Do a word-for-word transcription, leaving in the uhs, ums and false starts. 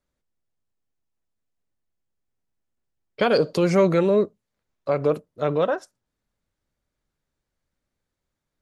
Cara, eu tô jogando agora, agora